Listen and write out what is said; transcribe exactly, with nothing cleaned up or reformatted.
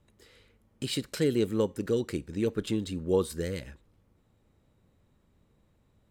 He should clearly have lobbed the goalkeeper. The opportunity was there.